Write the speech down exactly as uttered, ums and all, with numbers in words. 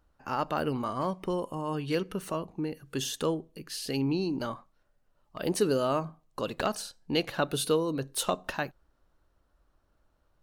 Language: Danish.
arbejdet meget på at hjælpe folk med at bestå eksamener. Og indtil videre går det godt. Nick har bestået med topkarakter.